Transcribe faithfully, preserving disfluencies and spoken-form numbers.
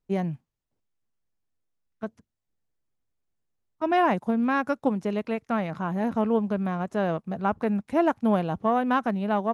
เรียนก็ก็ไม่หลายคนมากก็กลุ่มจะเล็กๆหน่อยอะค่ะถ้าเขารวมกันมาก็จะแบบรับกันแค่หลักหน่วยแหละเพราะว่ามากกว่านี้เราก็